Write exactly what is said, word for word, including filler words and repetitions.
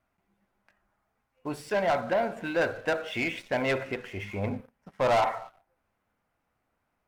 Ussan iɛeddan tella d taqcict am yakk tiqcicin, tefṛeḥ.